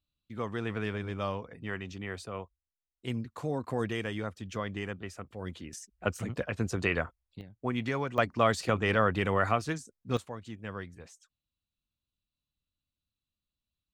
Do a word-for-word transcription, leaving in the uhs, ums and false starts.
you go really, really, really low and you're an engineer. So in core, core data, you have to join data based on foreign keys. That's mm-hmm. like the essence of data. Yeah. When you deal with like large scale data or data warehouses, those foreign keys never exist.